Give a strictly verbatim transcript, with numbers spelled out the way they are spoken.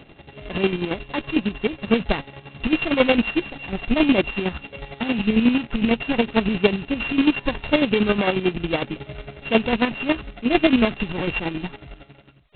Réunion, activités, repas. Puis sur le même site, en pleine nature. Allez, puis nature et convivialité finissent pour créer des moments inoubliables. Cette aventure, l'événement qui vous ressemble.